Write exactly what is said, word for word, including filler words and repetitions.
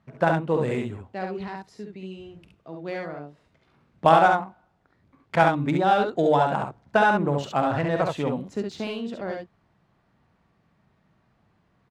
tanto de ello. That we have to be aware of. Para cambiar o adaptarnos a la generación to change or